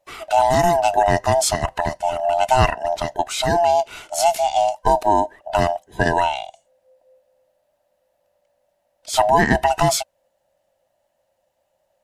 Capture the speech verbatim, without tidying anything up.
Dari menggunakan sangat penelitian militer mencakup Xiaomi, Z T E, Oppo, dan Huawei. Sebuah aplikasi